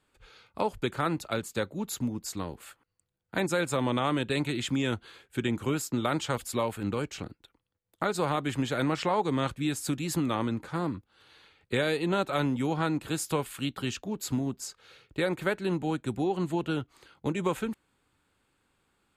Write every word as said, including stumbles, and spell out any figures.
auch bekannt als der Gutsmutslauf. Ein seltsamer Name, denke ich mir, für den größten Landschaftslauf in Deutschland. Also habe ich mich einmal schlau gemacht, wie es zu diesem Namen kam. Er erinnert an Johann Christoph Friedrich Gutsmuts, der in Quedlinburg geboren wurde und über fünf